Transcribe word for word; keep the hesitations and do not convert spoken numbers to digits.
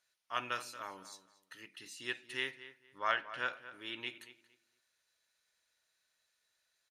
anders aus, kritisierte Walter Wenig.